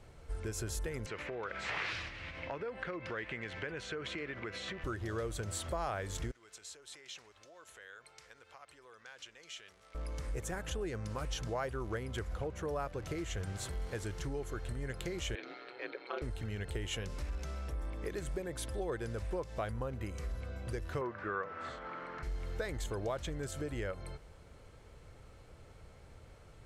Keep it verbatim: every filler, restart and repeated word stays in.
that sustains a forest. Although code breaking has been associated with superheroes and spies due to its association with warfare and the popular imagination, it's actually a much wider range of cultural applications as a tool for communication and uncommunication. It has been explored in the book by Mundy, The Code Girls. Thanks for watching this video.